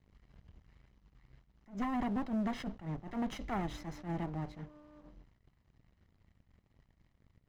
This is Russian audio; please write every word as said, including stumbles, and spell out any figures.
Делай работу не до шуты, потом отчитаешься о своей работе.